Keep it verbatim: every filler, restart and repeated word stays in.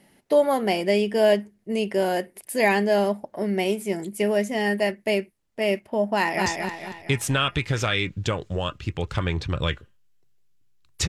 多么美的一个那个自然的呃美景，结果现在在被被破坏。It's not because I don't want people coming to my like.